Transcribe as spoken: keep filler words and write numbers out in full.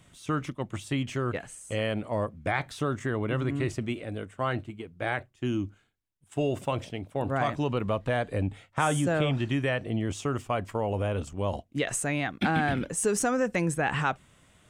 surgical procedure yes. and or back surgery or whatever mm-hmm. the case may be, and they're trying to get back to full functioning form. Right. Talk a little bit about that and how you so, came to do that, and you're certified for all of that as well. Yes, I am. Um, so some of the things that happen